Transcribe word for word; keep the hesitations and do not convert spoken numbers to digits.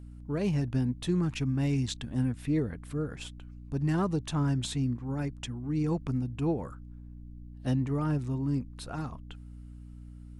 Ray had been too much amazed to interfere at first, but now the time seemed ripe to reopen the door and drive the lynx out.